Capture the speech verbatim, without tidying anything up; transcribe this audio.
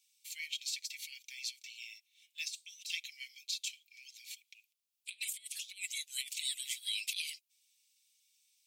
three hundred sixty-five days of the year, let's all take a moment to talk more than football. But before we start our brief talk of your own time,